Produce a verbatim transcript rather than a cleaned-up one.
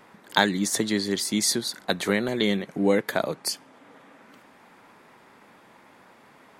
A lista de exercícios Adrenaline Workout.